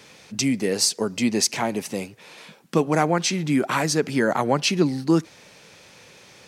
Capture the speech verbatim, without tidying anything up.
do this or do this kind of thing. But what I want you to do, eyes up here, I want you to look